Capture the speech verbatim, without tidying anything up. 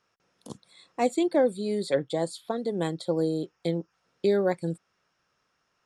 I think our views are just fundamentally in- irreconcilable.